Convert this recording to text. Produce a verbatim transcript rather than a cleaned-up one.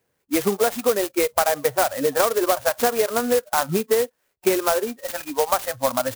Y es un clásico en el que, para empezar, el entrenador del Barça, Xavi Hernández, admite que el Madrid es el equipo más en forma de